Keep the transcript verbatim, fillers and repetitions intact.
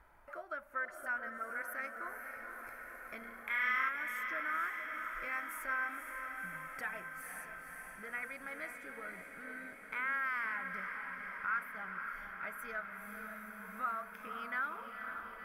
The first on a motorcycle, an astronaut, and some dice. Then I read my mystery word. Mm, add. Awesome. I see a volcano,